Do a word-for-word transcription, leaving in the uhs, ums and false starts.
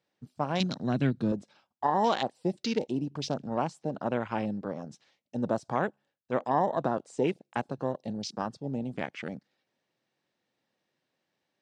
fine leather goods, all at fifty to eighty percent less than other high-end brands. And the best part? They're all about safe, ethical, and responsible manufacturing.